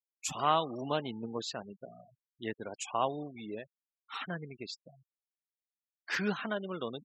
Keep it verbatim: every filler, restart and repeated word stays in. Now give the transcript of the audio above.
좌우만 있는 것이 아니다. 얘들아, 좌우 위에 하나님이 계시다. 그 하나님을 너는